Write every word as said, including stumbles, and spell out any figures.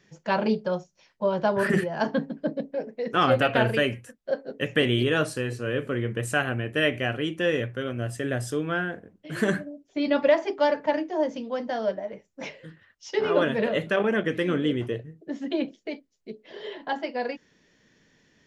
carritos cuando está aburrida. No, está Llena carritos. perfecto. Es Sí. peligroso eso, ¿eh? Porque empezás a meter el carrito y después cuando haces la suma. Sí, no, pero hace car- carritos de cincuenta dólares. Yo Ah, digo, bueno, está, pero está bueno que tenga un límite. sí, sí, sí. Hace carritos